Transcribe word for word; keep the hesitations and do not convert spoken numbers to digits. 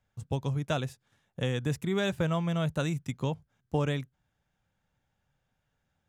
los pocos vitales, eh, describe el fenómeno estadístico por el